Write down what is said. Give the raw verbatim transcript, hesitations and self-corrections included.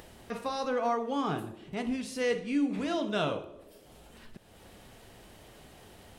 My Father are one, and who said, you will know.